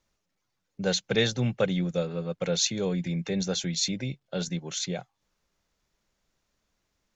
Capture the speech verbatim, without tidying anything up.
Després d'un període de depressió i d'intents de suïcidi, es divorcià.